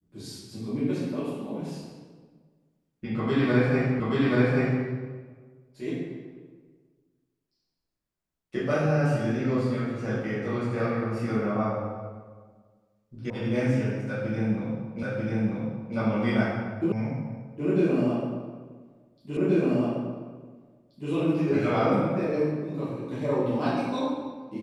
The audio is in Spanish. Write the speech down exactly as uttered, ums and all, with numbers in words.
Pues cinco mil pesitos, ¿cómo ves? Cinco mil y me deja ir, cinco mil y me deja ir. ¿Sí? ¿Qué pasa si le digo, señor oficial, que todo este audio ha sido grabado? Que evidencia que está pidiendo, está pidiendo una mordida. ¿Mm? Yo no he pedido nada. Yo no he pedido nada. Yo solamente le ¿Está dije, grabado? tráeme un, caje- un cajero automático y